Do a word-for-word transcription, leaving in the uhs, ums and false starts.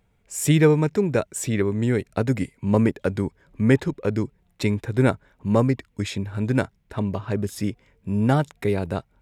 ꯁꯤꯔꯕ ꯃꯇꯨꯡꯗ ꯁꯤꯔꯕ ꯃꯤꯑꯣꯏ ꯑꯗꯨꯒꯤ ꯃꯃꯤꯠ ꯑꯗꯨ ꯃꯤꯠꯊꯨꯞ ꯑꯗꯨ ꯆꯤꯡꯊꯗꯨꯅ ꯃꯃꯤꯠ ꯎꯏꯁꯤꯟꯍꯟꯗꯨꯅ ꯊꯝꯕ ꯍꯥꯏꯕꯁꯤ ꯅꯥꯠ ꯀꯌꯥꯗ